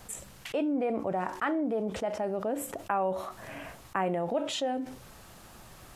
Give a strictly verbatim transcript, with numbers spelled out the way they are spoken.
in dem oder an dem Klettergerüst auch eine Rutsche